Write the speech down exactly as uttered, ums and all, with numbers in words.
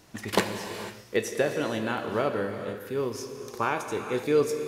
because it's definitely not rubber. It feels plastic. It feels